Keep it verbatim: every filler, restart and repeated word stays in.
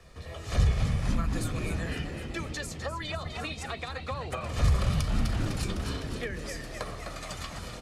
Not this one either. Dude, just hurry up, please. I gotta go. Here it is.